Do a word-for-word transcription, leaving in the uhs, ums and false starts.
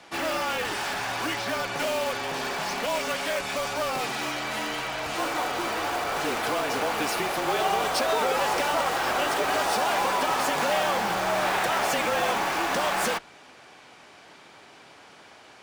Richard Dawn scores again for France. He cries it off his feet for Wales. Oh, Chilwell has gone, and it's going to try for Darcy Graham. Darcy Graham, Dodson.